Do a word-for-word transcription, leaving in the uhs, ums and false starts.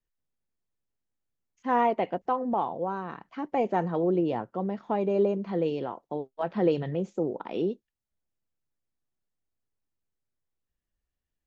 ใช่แต่ก็ต้องบอกว่าถ้าไปจันทบุรีอะก็ไม่ค่อยได้เล่นทะเลหรอกเพราะว่าทะเลมันไม่สวย